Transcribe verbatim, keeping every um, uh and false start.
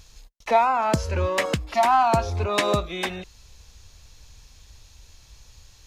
Castro, Castroville.